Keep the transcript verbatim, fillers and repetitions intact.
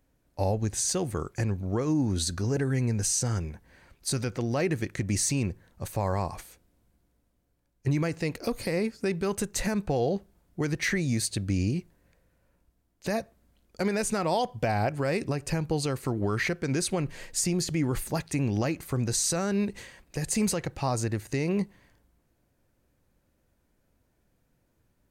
all with silver and rose glittering in the sun, so that the light of it could be seen afar off. And you might think, okay, they built a temple where the tree used to be. That, I mean, that's not all bad, right? Like, temples are for worship, and this one seems to be reflecting light from the sun. That seems like a positive thing.